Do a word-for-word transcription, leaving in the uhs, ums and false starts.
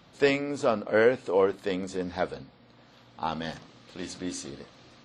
things on earth or things in heaven. Amen. Please be seated.